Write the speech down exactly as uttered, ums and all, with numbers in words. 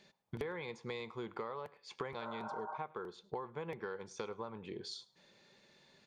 Variants may include garlic, spring onions or peppers, or vinegar instead of lemon juice.